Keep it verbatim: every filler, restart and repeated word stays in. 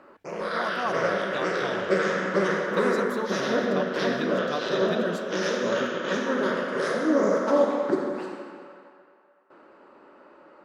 rock auto dot com. Today's episode of Top ten Hitters and Top ten Pitchers.